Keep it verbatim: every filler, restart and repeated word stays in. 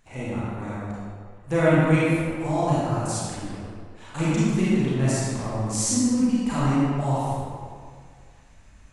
Hagar wept. They're ungrateful, all of God's people. I do think the domestic problem is simply becoming awful.